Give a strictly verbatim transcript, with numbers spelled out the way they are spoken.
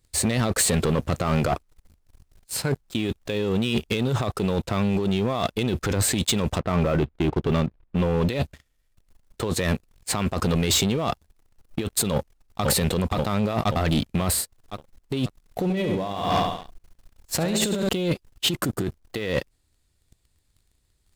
ですね、アクセントのパターンが。さっき言ったように N 拍の単語には N プラスいちのパターンがあるっていうことなので、当然さん拍の名詞にはよっつのアクセントのパターンがあります。で、いっこめは、最初だけ低くって、